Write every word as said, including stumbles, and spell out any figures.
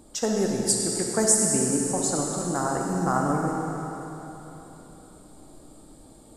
c'è il rischio che questi beni possano tornare in mano ai